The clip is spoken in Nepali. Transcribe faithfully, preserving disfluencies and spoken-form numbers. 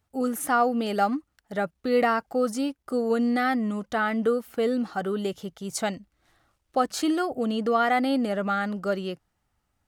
उल्सावमेलम र पिडाकोजी कुवुन्ना नुटान्डू फिल्महरू लेखेकी छन्, पछिल्लो उनीद्वारा नै निर्माण गरिए।